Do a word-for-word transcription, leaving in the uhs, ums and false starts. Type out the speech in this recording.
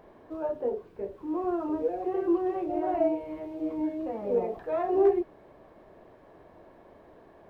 Водочка, мамочка моя,